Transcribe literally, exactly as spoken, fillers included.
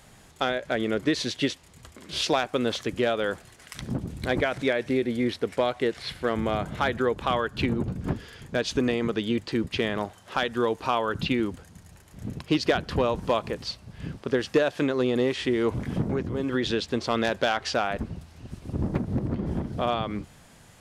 I, I, you know, this is just slapping this together. I got the idea to use the buckets from uh, Hydro Power Tube. That's the name of the YouTube channel, Hydro Power Tube. He's got twelve buckets, but there's definitely an issue with wind resistance on that backside. Um,